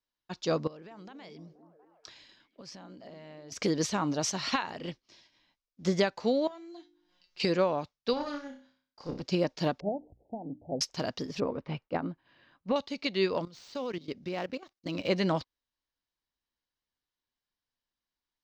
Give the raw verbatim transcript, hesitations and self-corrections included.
vart jag bör vända mig. Och sen eh, skriver Sandra så här. Diakon, kurator, K B T-terapeut, samtalsterapi, frågetecken. Vad tycker du om sorgbearbetning? Är det något